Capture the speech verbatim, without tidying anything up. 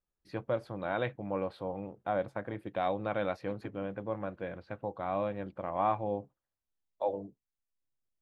beneficios personales como lo son haber sacrificado una relación simplemente por mantenerse enfocado en el trabajo o un